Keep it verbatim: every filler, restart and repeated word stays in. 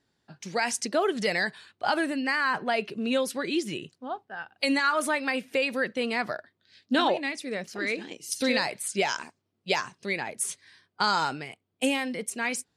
dressed to go to the dinner. But other than that, like, meals were easy. Love that. And that was like my favorite thing ever. No. How many nights were you there? Three? Nice. Three Two. nights. Yeah. Yeah. Three nights. Um, and it's nice